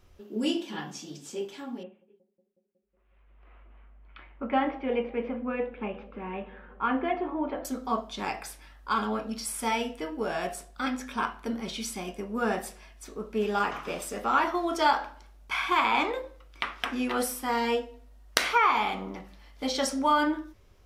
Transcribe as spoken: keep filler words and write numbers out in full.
We can't eat it, can we? We're going to do a little bit of wordplay today. I'm going to hold up some objects and I want you to say the words and clap them as you say the words. So it would be like this. So if I hold up pen, you will say pen. There's just one